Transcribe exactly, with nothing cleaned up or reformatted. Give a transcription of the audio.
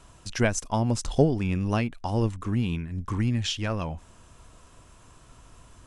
dressed almost wholly in light olive green and greenish yellow.